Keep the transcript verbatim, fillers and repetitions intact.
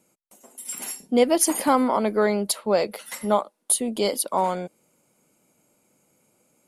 Never to come on a green twig, not to get on